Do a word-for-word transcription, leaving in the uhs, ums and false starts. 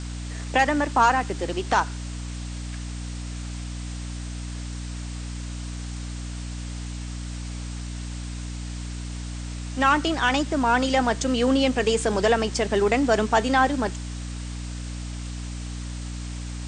பிரதமர் பாராட்டு தெரிவித்தார். நாட்டின் அனைத்து மாநில மற்றும் யூனியன் பிரதேச முதலமைச்சர்களுடன் வரும் பதினாறு மற்றும்